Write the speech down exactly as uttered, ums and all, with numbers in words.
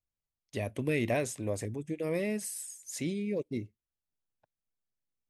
Ya tú me dirás, ¿lo hacemos de una vez? ¿Sí o sí?